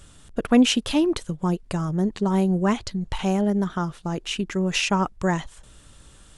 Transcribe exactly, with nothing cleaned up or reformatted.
But when she came to the white garment, lying wet and pale in the half-light, she drew a sharp breath.